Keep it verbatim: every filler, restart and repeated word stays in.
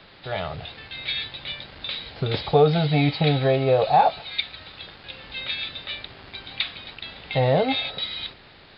ground. So this closes the UTunes Radio app. And